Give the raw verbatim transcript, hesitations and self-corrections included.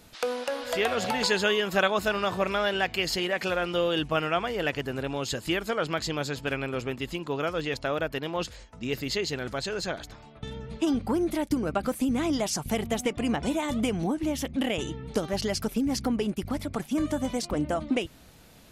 Cielos grises hoy en Zaragoza en una jornada en la que se irá aclarando el panorama y en la que tendremos cierzo. Las máximas se esperan en los veinticinco grados y hasta ahora tenemos dieciséis en el Paseo de Sagasta. Encuentra tu nueva cocina en las ofertas de primavera de Muebles Rey. Todas las cocinas con veinticuatro por ciento de descuento. Ve